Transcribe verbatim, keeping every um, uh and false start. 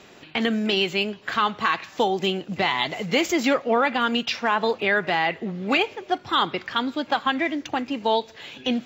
An amazing compact folding bed. This is your Origami travel air bed with the pump. It comes with the one hundred twenty volt in